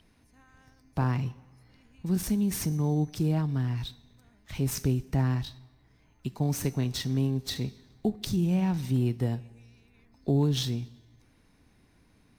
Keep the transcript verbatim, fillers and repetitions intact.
Pai, você me ensinou o que é amar, respeitar e, consequentemente, o que é a vida. Hoje,